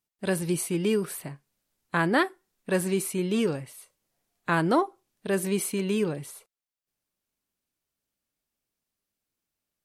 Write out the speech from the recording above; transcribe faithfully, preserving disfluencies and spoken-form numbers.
развеселился. Она развеселилась. Оно развеселилось.